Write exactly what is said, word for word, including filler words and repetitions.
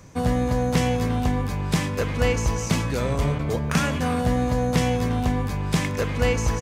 The places you go, well I know the places